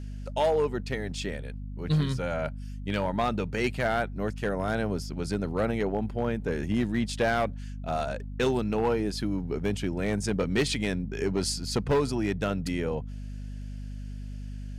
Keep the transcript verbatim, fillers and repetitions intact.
all over Terrence Shannon, which mm-hmm. is, uh, you know, Armando Bacot, North Carolina was was in the running at one point. That he reached out. Uh, Illinois is who eventually lands him, but Michigan, it was supposedly a done deal.